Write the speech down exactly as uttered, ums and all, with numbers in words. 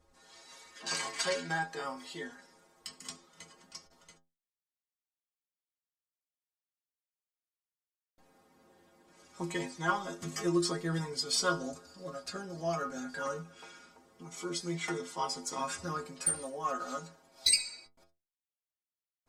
And I'll tighten that down here. Okay, now that it looks like everything's assembled, I want to turn the water back on. I'm going to first make sure the faucet's off. Now I can turn the water on.